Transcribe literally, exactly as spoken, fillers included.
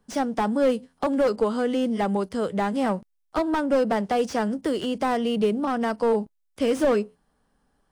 chín trăm tám mươi, ông nội của Herlin là một thợ đá nghèo. Ông mang đôi bàn tay trắng từ Italy đến Monaco. Thế rồi,